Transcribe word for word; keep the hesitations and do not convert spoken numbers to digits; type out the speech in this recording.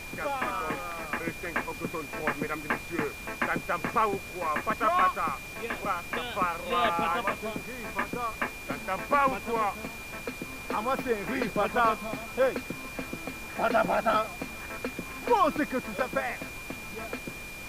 mesdames et messieurs, t'entends pas ou quoi? Pata pata, pata pata, t'entends pas ou quoi? À moi c'est riz, pata, hey, pata pata, moi c'est que tout à fait.